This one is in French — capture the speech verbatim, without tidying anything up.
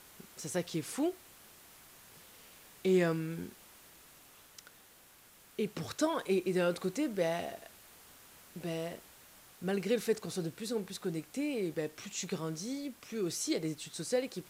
C'est ça qui est fou. Et, euh, et pourtant, et, et d'un autre côté, ben, ben, malgré le fait qu'on soit de plus en plus connectés, ben, plus tu grandis, plus aussi il y a des études sociales qui,